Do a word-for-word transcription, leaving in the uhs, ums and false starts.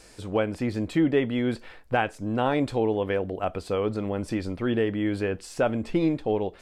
When season two debuts, that's nine total available episodes, and when season three debuts, it's seventeen total.